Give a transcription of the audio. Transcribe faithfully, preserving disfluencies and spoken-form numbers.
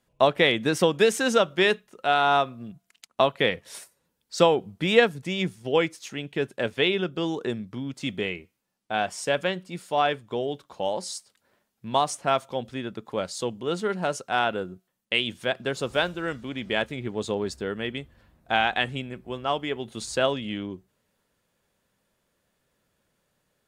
Okay, this, so this is a bit... Um, okay. So, B F D Void Trinket available in Booty Bay. Uh, seventy-five gold cost. Must have completed the quest. So, Blizzard has added a... There's a vendor in Booty Bay. I think he was always there, maybe. Uh, and he will now be able to sell you...